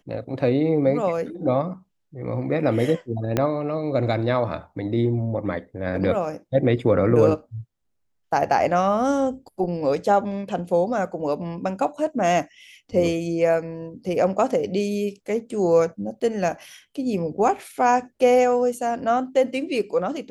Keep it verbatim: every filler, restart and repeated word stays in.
Dạ, cũng thấy mấy Đúng cái rồi, lúc đó, nhưng mà không biết là mấy cái chùa này nó nó gần gần nhau hả, mình đi một mạch là đúng được rồi, hết mấy chùa đó luôn. được. Tại tại nó cùng ở trong thành phố mà, cùng ở Bangkok hết mà. Ừ. Thì um, thì ông có thể đi cái chùa nó tên là cái gì mà Wat Pha Keo hay sao, nó tên tiếng Việt của nó thì